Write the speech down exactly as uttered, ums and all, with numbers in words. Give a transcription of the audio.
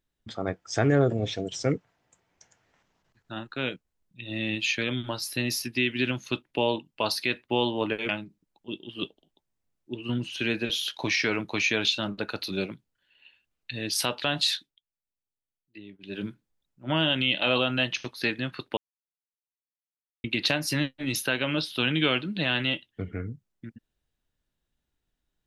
Sana, sen nelerden hoşlanırsın? Kanka e, şöyle masa tenisi diyebilirim. Futbol, basketbol, voleybol. Ben u- uz- uzun süredir koşuyorum. Koşu yarışlarına da katılıyorum. E, satranç diyebilirim. Ama hani aralarından en çok sevdiğim futbol. Geçen senin Instagram'da story'ini gördüm de yani Hı hı.